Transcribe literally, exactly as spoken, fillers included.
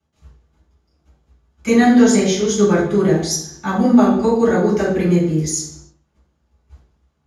Tenen dos eixos d'obertures, amb un balcó corregut al primer pis.